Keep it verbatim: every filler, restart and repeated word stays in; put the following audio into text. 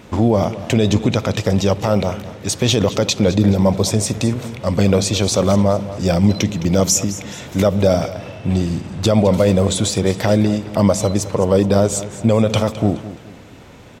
huwa tunajikuta katika njia panda, especially wakati tunadili na mambo sensitive ambayo inahusisha usalama ya mtu kibinafsi, labda ni jambo ambayo inahusu serikali ama service providers, na unataka ku